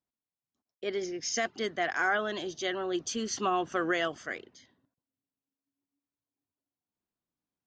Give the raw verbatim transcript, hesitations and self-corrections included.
It is accepted that Ireland is generally too small for rail freight.